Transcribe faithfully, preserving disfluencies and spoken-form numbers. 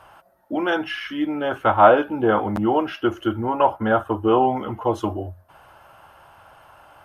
Unentschiedene Verhalten der Union stiftet nur noch mehr Verwirrung im Kosovo.